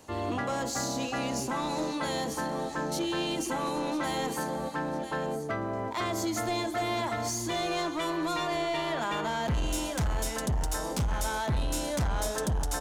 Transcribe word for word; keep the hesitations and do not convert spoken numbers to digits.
but she's homeless, she's homeless. As she stands there singing for money, la la dee, la dee, la la dee, la la